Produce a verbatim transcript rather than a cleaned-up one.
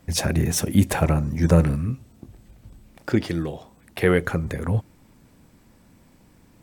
자리에서 이탈한 유다는 그 길로 계획한 대로